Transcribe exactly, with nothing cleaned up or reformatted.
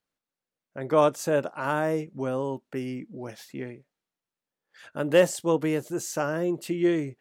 And God said, I will be with you. And this will be as the sign to you